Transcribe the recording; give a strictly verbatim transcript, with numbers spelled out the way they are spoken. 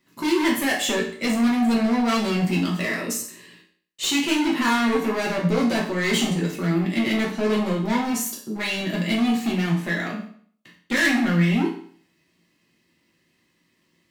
Queen Hatshepsut is one of the more well-known female pharaohs. She came to power with a rather bold declaration to the throne and ended up holding the longest reign of any female pharaoh. During her reign,